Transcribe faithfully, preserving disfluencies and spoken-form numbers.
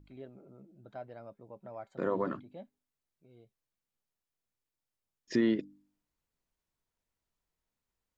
Clear बता दे रहा हूँ आप लोग को अपना व्हाट्सएप, bueno. ठीक है ये sí